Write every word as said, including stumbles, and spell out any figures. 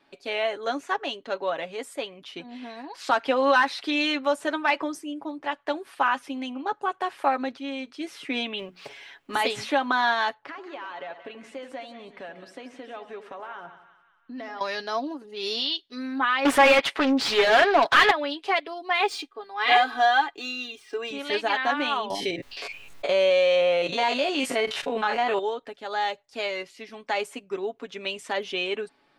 que é lançamento agora, recente. Uhum. Só que eu acho que você não vai conseguir encontrar tão fácil em nenhuma plataforma de, de streaming. Mas Sim. chama Kaiara, Princesa Inca. Não sei se você já ouviu falar. Não, eu não vi, mas aí é tipo indiano? Ah, não, Inca é do México, não é? Aham, uhum, isso, isso, que exatamente. É, e aí é isso, é tipo uma garota que ela quer se juntar a esse grupo de mensageiros